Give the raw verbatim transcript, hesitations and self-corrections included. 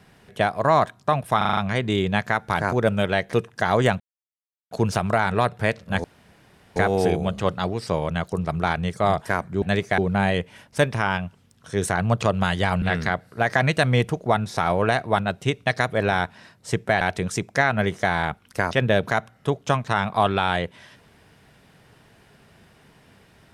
จะรอดต้องฟังให้ดีนะครับผ่านผู้ดำเนินรายการสุดเก๋าอย่างคุณสำราญรอดเพชรนะครับสื่อมวลชนอาวุโสนะคุณสำราญนี่ก็อยู่นาฬิกาอยู่ในเส้นทางสื่อสารมวลชนมายาวนะครับรายการนี้จะมีทุกวันเสาร์และวันอาทิตย์นะครับเวลา สิบแปดถึงสิบเก้า นาฬิกาเช่นเดิมครับทุกช่องทางออนไลน์